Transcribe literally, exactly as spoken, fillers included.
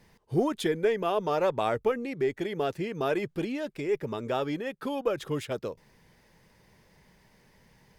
હું ચેન્નઈમાં મારા બાળપણની બેકરીમાંથી મારી પ્રિય કેક મંગાવીને ખૂબ જ ખુશ હતો.